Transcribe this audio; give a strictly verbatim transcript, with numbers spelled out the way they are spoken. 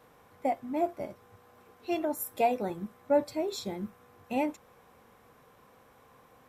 That method handles scaling, rotation, and